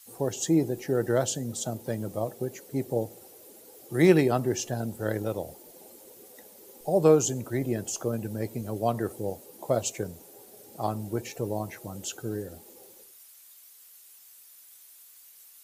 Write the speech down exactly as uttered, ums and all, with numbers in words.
foresee that you're addressing something about which people really understand very little. All those ingredients go into making a wonderful question on which to launch one's career.